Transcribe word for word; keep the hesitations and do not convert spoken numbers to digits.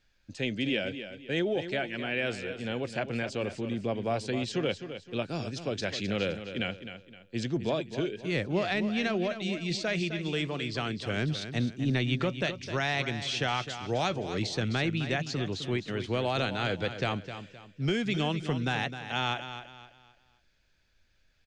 team video, then you walk out, you know, mate, how's it? You know, what's happening outside of footy, blah, blah, blah. So you sort of, you're like, oh, this bloke's actually not a, you know, he's a good bloke too. Yeah, well, and you know what? You, you say he didn't leave on his own terms, and, you know, you got that Dragons Sharks rivalry, so maybe that's a little sweetener as well. I don't know. But um, moving on from that, uh,